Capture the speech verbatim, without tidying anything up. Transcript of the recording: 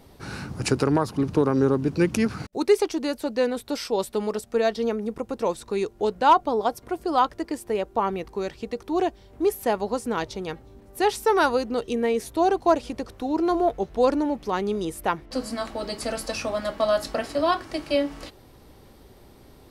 чотирма скульптурами робітників. У тисяча дев'ятсот дев'яносто шостому розпорядженням Дніпропетровської ОДА палац профілактики стає пам'яткою архітектури місцевого значення. Це ж саме видно і на історико-архітектурному опорному плані міста. Тут знаходиться розташована палац профілактики.